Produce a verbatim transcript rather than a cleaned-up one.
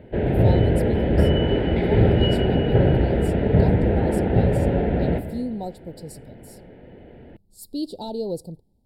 The following speakers, former instrument maker heads Doctor Melissa Weiss, and a few march participants. Speech audio was comp-